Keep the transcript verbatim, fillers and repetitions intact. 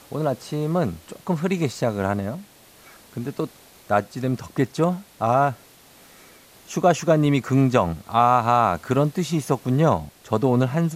오늘 아침은 조금 흐리게 시작을 하네요. 근데 또 낮이 되면 덥겠죠? 아, 슈가슈가님이 긍정. 아하, 그런 뜻이 있었군요. 저도 오늘 한숨